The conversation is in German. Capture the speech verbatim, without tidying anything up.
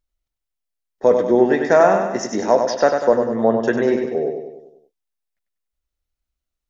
Podgorica ist die Hauptstadt von Montenegro.